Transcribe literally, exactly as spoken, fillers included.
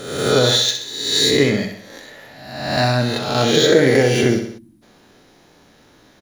the steaming. And I'm just going to go through